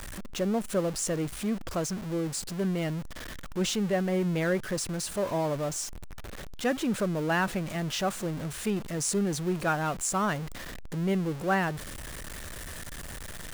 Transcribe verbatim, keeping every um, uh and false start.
General Phillips said a few pleasant words to the men, wishing them a Merry Christmas for all of us. Judging from the laughing and shuffling of feet as soon as we got outside, the men were glad